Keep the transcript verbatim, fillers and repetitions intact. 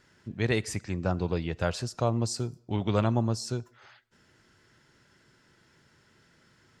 veri eksikliğinden dolayı yetersiz kalması, uygulanamaması,